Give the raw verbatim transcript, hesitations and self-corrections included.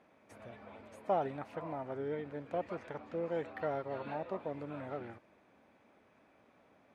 Stalin affermava di aver inventato il trattore e il carro armato quando non era vero.